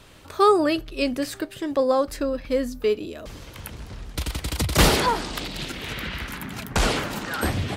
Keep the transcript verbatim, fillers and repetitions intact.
Put a link in description below to his video.